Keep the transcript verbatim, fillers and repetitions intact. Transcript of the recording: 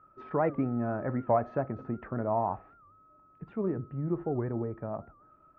striking uh, every five seconds till you turn it off. It's really a beautiful way to wake up.